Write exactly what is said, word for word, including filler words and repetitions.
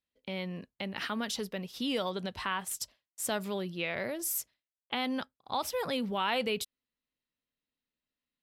in and how much has been healed in the past several years, and ultimately why they